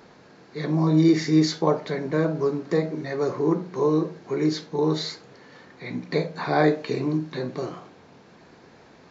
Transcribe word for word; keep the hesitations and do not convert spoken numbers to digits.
M O E Sea Sports Centre, Boon Teck Neighbourhood Police Post and Teck Hai Keng Temple.